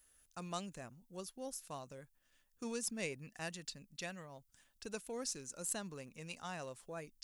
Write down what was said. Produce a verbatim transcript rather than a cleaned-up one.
Among them was Wulf's father, who was made an adjutant-general to the forces assembling in the Isle of Wight.